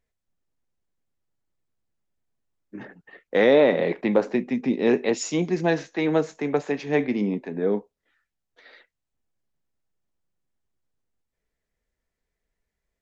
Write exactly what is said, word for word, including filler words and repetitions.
É, tem bastante. tem- é, é simples, mas tem umas, tem bastante regrinha, entendeu?